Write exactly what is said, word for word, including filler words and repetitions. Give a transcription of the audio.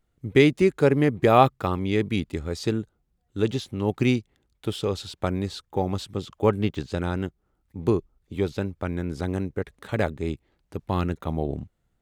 بیٚیہِ تہِ کٔر مےٚ بیٛاکھ کامیٲبی تہِ حٲصِل لٔجِس نوکری تہٕ سۄ ٲسٕس پنٛنس قومس منٛز گۄڈنِچ زنانہٕ بہٕ یۄس زن پنٛنٮ۪ن زنٛگن پٮ۪ٹھ کھڑا گٔیہ تہٕ پانہٕ کمٲوٕم۔